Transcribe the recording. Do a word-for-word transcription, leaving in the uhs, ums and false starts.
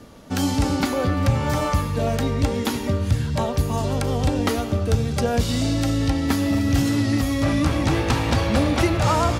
Menyadari apa yang terjadi. Mungkin aku